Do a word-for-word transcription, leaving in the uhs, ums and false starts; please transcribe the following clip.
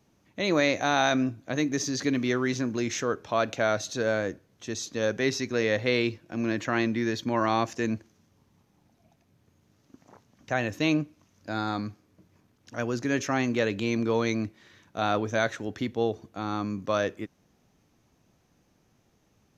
Anyway, um, I think this is going to be a reasonably short podcast. Uh, just uh, basically a, hey, I'm going to try and do this more often kind of thing. Um, I was going to try and get a game going uh, with actual people, um, but it